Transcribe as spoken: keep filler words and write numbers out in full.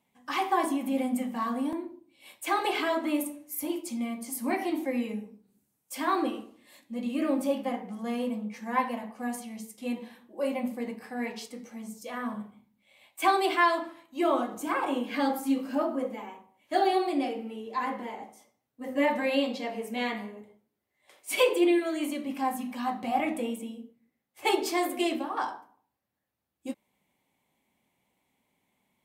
I thought you didn't do Valium. Tell me how this safety net is working for you. Tell me that you don't take that blade and drag it across your skin, waiting for the courage to press down. Tell me how your daddy helps you cope with that. He'll eliminate me, I bet, with every inch of his manhood. They didn't release you because you got better, Daisy. They just gave up.